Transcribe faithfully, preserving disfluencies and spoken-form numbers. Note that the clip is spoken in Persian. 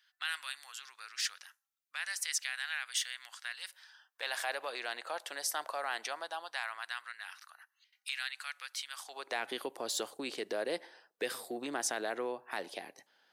منم با این موضوع روبرو شدم. بعد از تست کردن روش‌های مختلف بالاخره با ایرانی کارت تونستم کار رو انجام بدم و درآمدم رو نقد کنم. ایرانی کارت با تیم خوب و دقیق و پاسخگویی که داره به خوبی مسئله رو حل کرده.